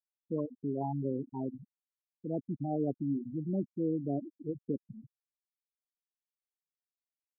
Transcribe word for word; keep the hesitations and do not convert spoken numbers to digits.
for longer items. So that's entirely up to you. Just make sure that it fits.